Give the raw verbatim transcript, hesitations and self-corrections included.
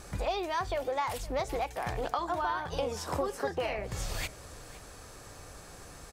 Dit is wel chocola, het is best lekker. De oogwal is goed gekeerd.